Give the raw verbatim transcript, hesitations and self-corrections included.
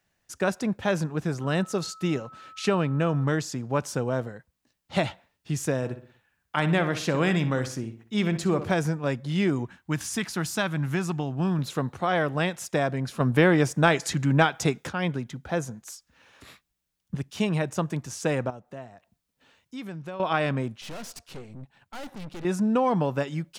disgusting peasant with his lance of steel, showing no mercy whatsoever. "Heh," he said, "I never show any mercy, even to a peasant like you, with six or seven visible wounds from prior lance stabbings from various knights who do not take kindly to peasants." The king had something to say about that. "Even though I am a just king, I think it is normal that you